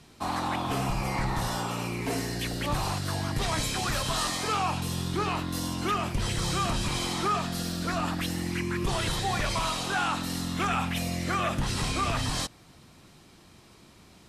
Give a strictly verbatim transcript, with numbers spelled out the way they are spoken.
To jest moja mantra!